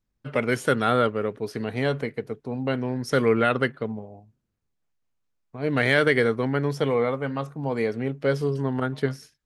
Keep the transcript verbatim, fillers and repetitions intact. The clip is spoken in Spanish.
No perdiste nada, pero pues imagínate que te tumben un celular de como, no, imagínate que te tumben un celular de más como diez mil pesos, no manches.